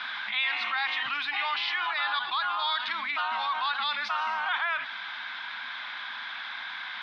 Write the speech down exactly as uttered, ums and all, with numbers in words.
And scratch and losing your shoe and a button or two. He's more but honest.